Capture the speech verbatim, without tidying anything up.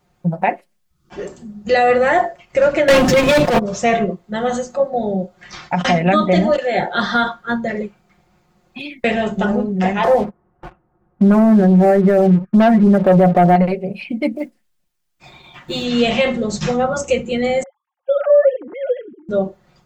como tal. La verdad, creo que no incluye conocerlo, nada más es como, Más ay, no adelante, tengo ¿no? idea, ajá, ándale, pero está No, muy man. caro. No, no, no, yo más si no podía pagar ese. Y ejemplos, supongamos que tienes, no,